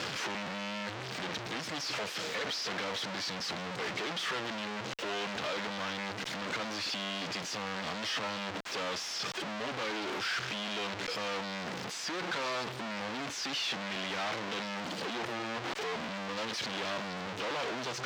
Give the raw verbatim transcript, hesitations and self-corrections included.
gefunden mit Business of Apps, da gab es ein bisschen zum Mobile Games Revenue und allgemein, man kann sich die, die Zahlen anschauen, dass Mobile-Spiele ähm, circa neunzig Milliarden Euro, äh, neunzig Milliarden Dollar Umsatz